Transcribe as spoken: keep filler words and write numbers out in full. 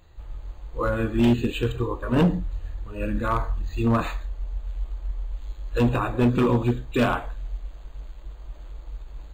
وادي في الشيفت هو كمان، ونرجع لسين واحد. انت عدلت الاوبجكت بتاعك